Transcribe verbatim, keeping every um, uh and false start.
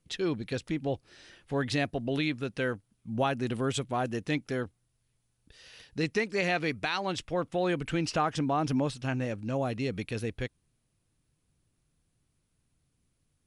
too, because people, for example, believe that they're widely diversified. They think they're they think they have a balanced portfolio between stocks and bonds, and most of the time they have no idea because they pick